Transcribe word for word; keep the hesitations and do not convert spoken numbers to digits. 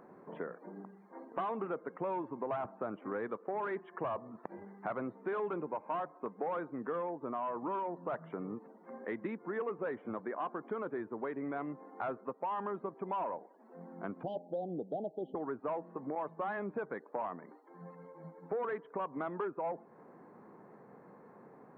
Sure. Founded at the close of the last century, the four H clubs have instilled into the hearts of boys and girls in our rural sections a deep realization of the opportunities awaiting them as the farmers of tomorrow, and taught them the beneficial results of more scientific farming. four H club members also